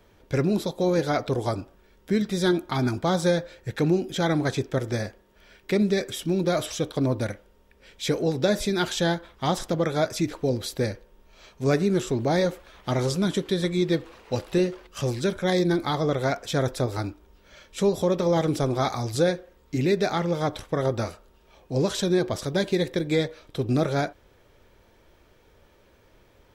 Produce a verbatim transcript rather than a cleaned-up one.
Пірмің соқовайға тұрған. Бүл тізен аның базы екі мың жарымға жетперді. Кемде үш мың да сұршатқан одыр. Ше олда сен ақша азық табарға сейтік болыпсты. Владимир Шулбаев арғызынан чөптезі едіп, отты Қызылжар крайының ағыларға жарат салған. Шол қорыдығыларын санға алзы, иледі арлыға тұрпырғадық. Олық шыны пасқада керектерге тұдынарға